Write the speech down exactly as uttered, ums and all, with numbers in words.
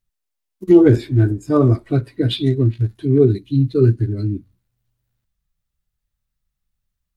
Una vez finalizadas las prácticas sigue con sus estudios de quinto de periodismo.